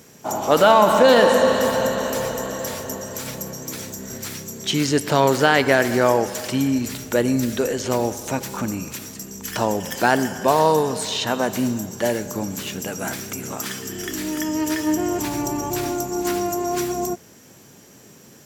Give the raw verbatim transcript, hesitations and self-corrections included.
خداحافظ. چیز تازه اگر یافتید بر این دو اضافه کنید تا بل باز شود این در گم شده بر دیوار.